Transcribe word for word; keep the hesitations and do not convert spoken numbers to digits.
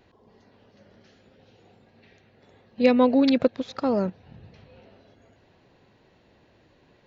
Я могу не подпускала.